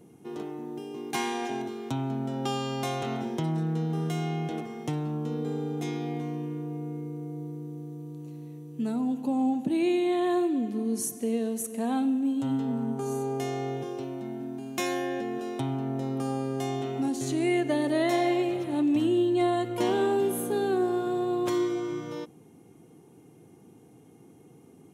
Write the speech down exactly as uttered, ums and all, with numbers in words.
Não compreendo os teus caminhos, mas te darei a minha canção.